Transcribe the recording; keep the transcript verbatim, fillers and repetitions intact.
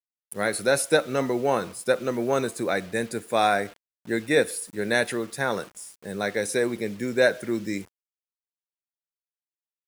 right? So that's step number one. Step number one is to identify your gifts, your natural talents. And like I said, we can do that through the